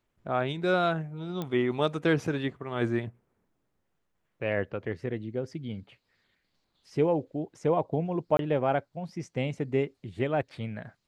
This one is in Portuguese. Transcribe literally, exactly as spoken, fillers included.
Ainda não veio. Manda a terceira dica pra nós aí. Certo, a terceira dica é o seguinte: seu, alcu- seu acúmulo pode levar à consistência de gelatina.